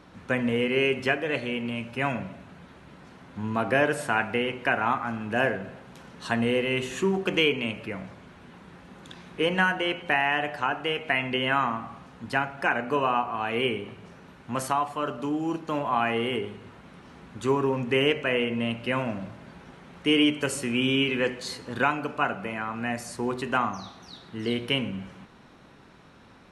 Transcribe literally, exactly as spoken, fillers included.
ਬਨੇਰੇ ਜਗ ਰਹੇ ਨੇ ਕਿਉਂ, ਮਗਰ ਸਾਡੇ ਘਰਾਂ ਅੰਦਰ ਹਨੇਰੇ ਸ਼ੂਕਦੇ ਨੇ ਕਿਉਂ। ਇਹਨਾਂ ਦੇ ਪੈਰ ਖਾਧੇ ਪੈਂਡਿਆਂ ਜਾਂ ਘਰ ਗਵਾ ਆਏ, ਮੁਸਾਫਰ ਦੂਰ ਤੋਂ ਆਏ ਜੋ ਰੋਂਦੇ ਪਏ ਨੇ ਕਿਉਂ। ਤੇਰੀ ਤਸਵੀਰ ਵਿੱਚ ਰੰਗ ਭਰਦਿਆਂ ਮੈਂ ਸੋਚਦਾ, ਲੇਕਿਨ